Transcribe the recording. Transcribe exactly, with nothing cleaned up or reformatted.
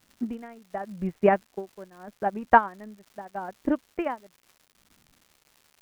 ದಿನ ಇದ್ದಾಗ ಬಿಸಿಯಾದ ಕೋಕೋನ ಸವಿತಾ ಆನಂದಿಸಿದಾಗ ತೃಪ್ತಿ ಆಗುತ್ತೆ.